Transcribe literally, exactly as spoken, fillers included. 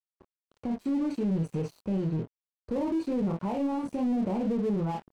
北中部州に接している東部州の海岸線の大部分は、